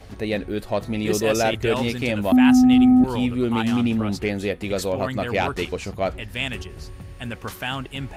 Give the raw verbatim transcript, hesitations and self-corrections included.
de ilyen öt-hat millió dollár környékén van. Kívül még minimum pénzért igazolhatnak játékosokat.